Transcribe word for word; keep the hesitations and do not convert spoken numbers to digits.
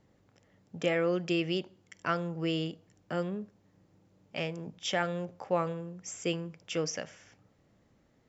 Darryl David Ang Wei Neng and Chan Khun Sing Joseph